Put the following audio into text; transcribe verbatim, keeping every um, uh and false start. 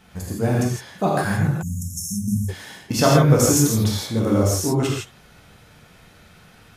Die Band war keine. Ich habe einen Bassist und Levelers Urgespräch.